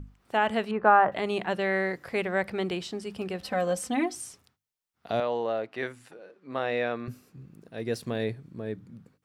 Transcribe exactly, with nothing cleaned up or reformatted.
Thad, have you got any other creative recommendations you can give to our listeners? I'll uh, give my, um, I guess my my